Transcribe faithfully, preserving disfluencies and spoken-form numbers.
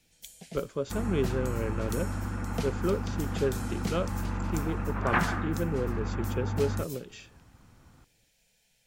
But for some reason or another, the float switches did not activate the pumps even when the switches were submerged.